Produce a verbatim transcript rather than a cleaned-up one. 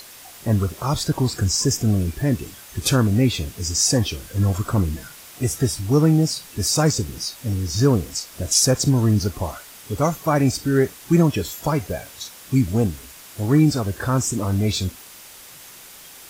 And with obstacles consistently impending, determination is essential in overcoming them. It's this willingness, decisiveness, and resilience that sets Marines apart. With our fighting spirit, we don't just fight battles, we win them. Marines are the constant our nation